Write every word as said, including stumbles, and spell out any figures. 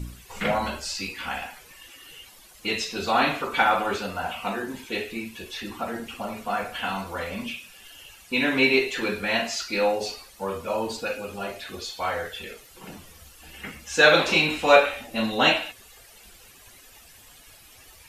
Performance Sea Kayak. It's designed for paddlers in that one hundred fifty to two hundred twenty-five pound range, intermediate to advanced skills, or those that would like to aspire to. seventeen foot in length,